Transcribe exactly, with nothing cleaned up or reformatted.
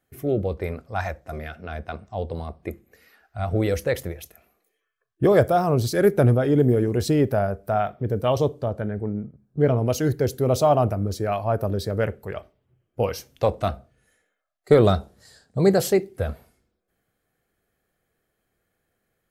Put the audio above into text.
Flubotin lähettämiä näitä automaatti-huijaustekstiviestejä. Joo, ja tämähän on siis erittäin hyvä ilmiö juuri siitä, että miten tämä osoittaa, että niin kun viranomaisyhteistyöllä saadaan tämmöisiä haitallisia verkkoja pois. Totta. Kyllä. No mitäs sitten?